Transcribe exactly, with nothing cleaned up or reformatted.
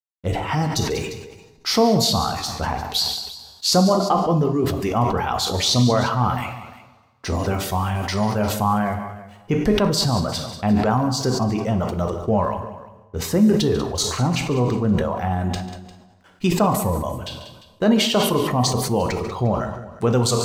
It had to be. Troll-sized, perhaps. Someone up on the roof of the opera house or somewhere high. Draw their fire, draw their fire. He picked up his helmet and balanced it on the end of another quarrel. The thing to do was crouch below the window and... He thought for a moment. Then he shuffled across the floor to the corner, where there was a